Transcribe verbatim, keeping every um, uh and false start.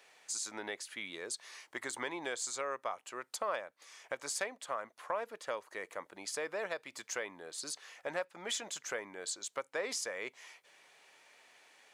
in the next few years because many nurses are about to retire. At the same time, private healthcare companies say they're happy to train nurses and have permission to train nurses, but they say